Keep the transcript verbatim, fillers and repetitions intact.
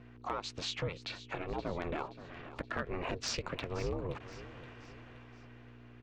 Across the street, at another window, the curtain had secretively moved.